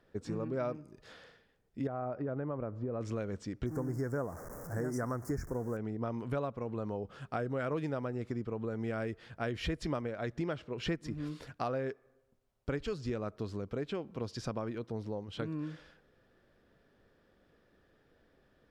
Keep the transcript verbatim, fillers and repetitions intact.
veci, lebo ja, ja, ja nemám rád zdieľať zlé veci, pritom ich je veľa. Hej? Ja mám tiež problémy, mám veľa problémov, aj moja rodina má niekedy problémy, aj, aj všetci máme, aj ty máš problémy, všetci, mm-hmm. ale prečo zdieľať to zle? Prečo proste sa baviť o tom zlom? Však mm.